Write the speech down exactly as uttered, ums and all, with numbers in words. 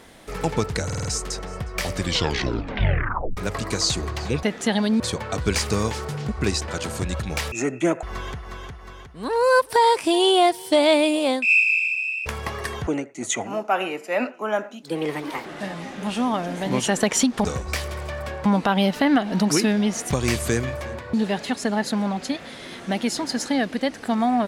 en podcast en téléchargeant l'application Cette cérémonie sur Apple Store ou Play Store radiophoniquement. Vous êtes bien Mon Paris F M connecté sur Mon Paris F M Olympique deux mille vingt-quatre. Euh, bonjour, euh, Vanessa Saxic pour Mon Paris F M. Donc oui, ce mes... Paris F M. L'ouverture s'adresse au monde entier. Ma question, ce serait euh, peut-être comment